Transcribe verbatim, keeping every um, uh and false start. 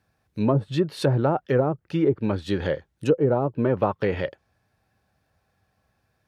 مسجد سہلہ عراق کی ایک مسجد ہے جو عراق میں واقع ہے۔